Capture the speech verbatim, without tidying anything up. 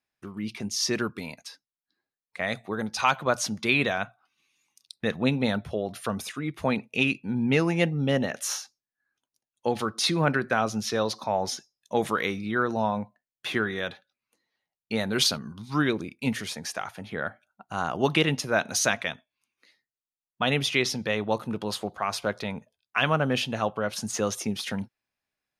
the reconsider band. Okay, we're going to talk about some data that Wingman pulled from three point eight million minutes over two hundred thousand sales calls over a year-long period. And there's some really interesting stuff in here. Uh, we'll get into that in a second. My name is Jason Bay. Welcome to Blissful Prospecting. I'm on a mission to help reps and sales teams turn